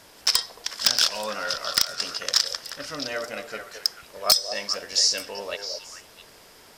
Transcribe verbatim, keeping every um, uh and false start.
And that's all in our, our cooking kit. And from there we're going to cook a lot of things that are just simple, like